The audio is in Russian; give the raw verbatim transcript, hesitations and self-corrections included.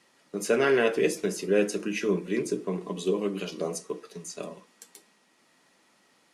Национальная ответственность является ключевым принципом обзора гражданского потенциала.